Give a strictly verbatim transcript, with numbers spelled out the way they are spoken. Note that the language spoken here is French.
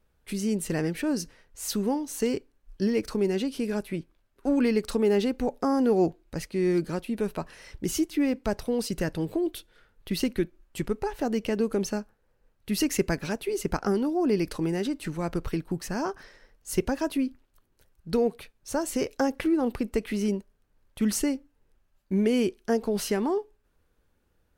Cuisine, c'est la même chose. Souvent, c'est l'électroménager qui est gratuit. Ou l'électroménager pour un euro, parce que gratuit, ils peuvent pas. Mais si tu es patron, si tu es à ton compte, tu sais que tu peux pas faire des cadeaux comme ça. Tu sais que c'est pas gratuit, c'est pas un euro l'électroménager, tu vois à peu près le coût que ça a, c'est pas gratuit. Donc, ça, c'est inclus dans le prix de ta cuisine. Tu le sais. Mais inconsciemment,